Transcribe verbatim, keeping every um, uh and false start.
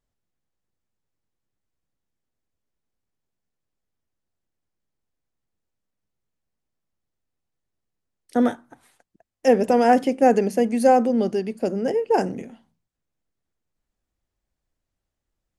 Ama evet, ama erkekler de mesela güzel bulmadığı bir kadınla evlenmiyor.